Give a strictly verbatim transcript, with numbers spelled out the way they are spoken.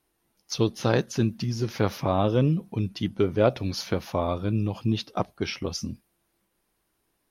Zurzeit sind diese Verfahren und die Bewertungsverfahren noch nicht abgeschlossen.